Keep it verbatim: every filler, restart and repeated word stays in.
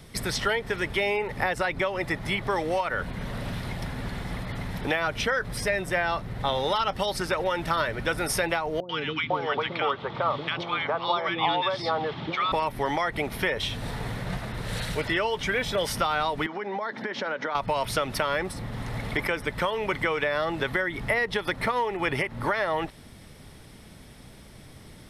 It's the strength of the gain as I go into deeper water. Now, Chirp sends out a lot of pulses at one time. It doesn't send out one and wait for it to come. To come. That's why That's already, why already on this, on this drop off, we're marking fish. With the old traditional style, we wouldn't mark fish on a drop off sometimes because the cone would go down, the very edge of the cone would hit ground.